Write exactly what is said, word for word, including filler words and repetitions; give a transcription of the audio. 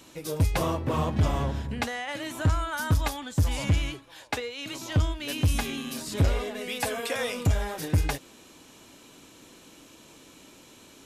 Go bum, bum, bum. That is all I wanna see. Baby, show me. Show me. B two K.